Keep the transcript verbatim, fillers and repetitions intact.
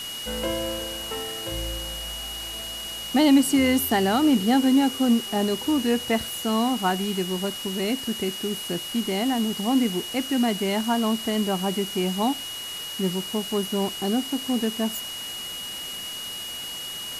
Mesdames, Messieurs, salam et bienvenue à, à nos cours de persan. Ravi de vous retrouver toutes et tous fidèles à notre rendez-vous hebdomadaire à l'antenne de Radio Téhéran. Nous vous proposons un autre cours de persan